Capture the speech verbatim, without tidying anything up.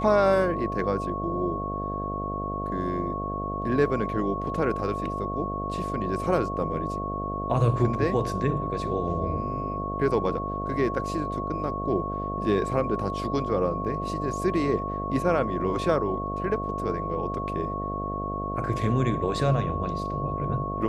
폭발이 돼가지고 그 일레븐은 결국 포탈을 닫을 수 있었고 치수는 이제 사라졌단 말이지. 아, 나 그거 본 거 같은데 거기까지. 어. 음, 그래서 맞아. 그게 딱 시즌 투 끝났고 이제 사람들 다 죽은 줄 알았는데 시즌 쓰리에 이 사람이 러시아로 텔레포트가 된 거야. 어떻게? 아, 그 괴물이 러시아랑 연관이 있었던 거야 그러면?